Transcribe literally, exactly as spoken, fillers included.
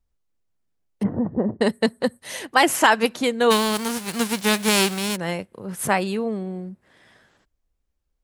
Mas sabe que no, no, no videogame, né? Saiu um.